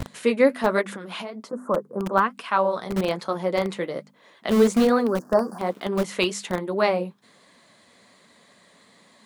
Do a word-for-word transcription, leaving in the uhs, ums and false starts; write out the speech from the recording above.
A figure covered from head to foot in black cowl and mantle had entered it, and was kneeling with bent head and with face turned away.